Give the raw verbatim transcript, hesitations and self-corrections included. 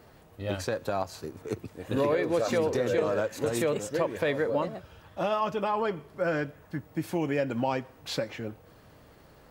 Yeah. Except us. Rory, what's your, what's your, what's your top really favourite one? Yeah. Uh, I don't know. I went uh, before the end of my section.